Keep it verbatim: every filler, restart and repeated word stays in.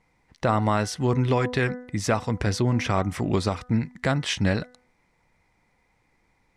Damals wurden Leute, die Sach- und Personenschaden verursachten, ganz schnell